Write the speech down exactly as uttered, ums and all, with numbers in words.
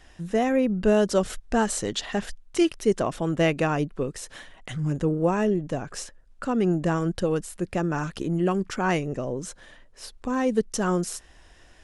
Very birds of passage have ticked it off on their guidebooks, and when the wild ducks, coming down towards the Camargue in long triangles, spy the town's